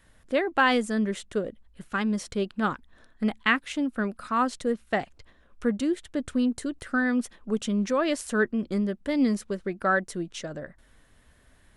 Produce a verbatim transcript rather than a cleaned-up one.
Thereby is understood, if I mistake not, an action from cause to effect, produced between two terms which enjoy a certain independence with regard to each other.